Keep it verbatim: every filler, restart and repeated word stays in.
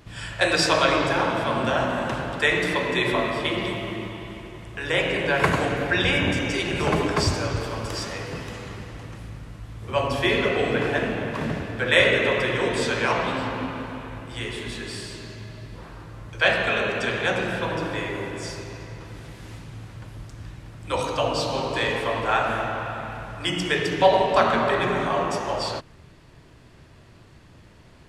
En de Samaritaan vandaag, op het eind van het evangelie, lijken daar compleet tegenovergesteld van te zijn. Want velen onder hen belijden dat de Joodse rabbi Jezus is. Werkelijk de redder van de wereld. Nochtans wordt hij vandaag niet met palmtakken binnengehaald als